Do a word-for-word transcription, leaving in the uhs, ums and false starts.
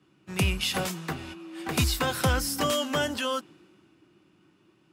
میشم هیچ وقت از تو من جد